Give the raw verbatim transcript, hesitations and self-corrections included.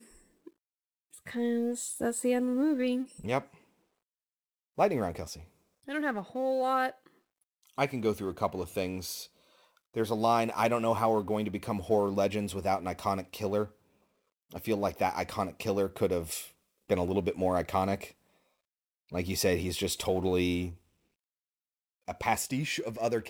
It's kind of, that's the end of the movie. Yep. Lightning round, Kelsey. I don't have a whole lot. I can go through a couple of things. There's a line, I don't know how we're going to become horror legends without an iconic killer. I feel like that iconic killer could have been a little bit more iconic. Like you said, he's just totally a pastiche of other